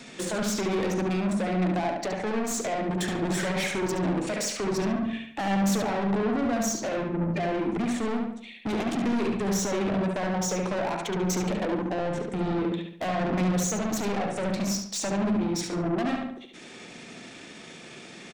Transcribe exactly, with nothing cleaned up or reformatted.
The first day is the main thing, and that differs um, between the fresh frozen and the fixed frozen. Um, so I'll go over this um, very briefly. We incubate the slide on the thermal cycler after we take it out of the uh, minus seventy at thirty-seven degrees for one minute.